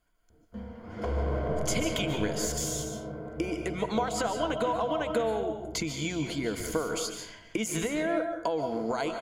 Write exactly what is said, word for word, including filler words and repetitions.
Taking risks. Marcel, I want to go. I want to go to you here first. Is there a right